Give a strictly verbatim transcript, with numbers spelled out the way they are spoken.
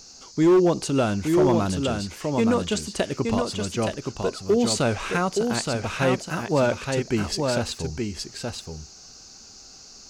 We all want to learn we from our managers. From You're our not just the technical You're parts of our job, but also how to also act and behave at work to be successful. To be successful.